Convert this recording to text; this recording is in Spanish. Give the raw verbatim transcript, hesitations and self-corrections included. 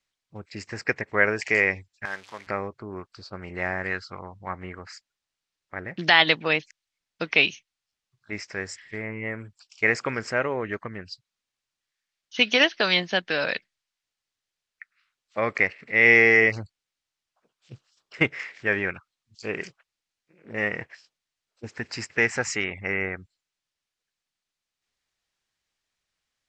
O chistes que te acuerdes que han contado tu- tus familiares o, o amigos, ¿vale? Dale, pues. Ok. Listo, este, ¿quieres comenzar o yo comienzo? Si quieres, comienza tú a ver. Ok, eh, ya vi uno. Eh, eh, este chiste es así. eh,